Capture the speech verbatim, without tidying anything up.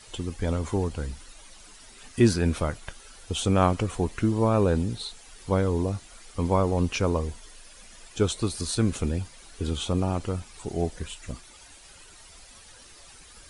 to the pianoforte, is in fact a sonata for two violins, viola and violoncello, just as the symphony is a sonata for orchestra.